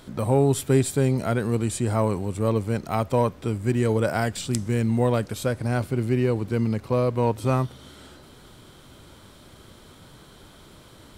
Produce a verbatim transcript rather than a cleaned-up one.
The whole space thing, I didn't really see how it was relevant. I thought the video would have actually been more like the second half of the video with them in the club all the time.